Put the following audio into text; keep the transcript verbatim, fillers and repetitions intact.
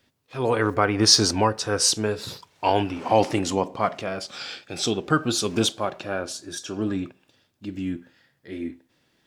Hello, everybody. This is Martez Smith on the All Things Wealth podcast. And so the purpose of this podcast is to really give you a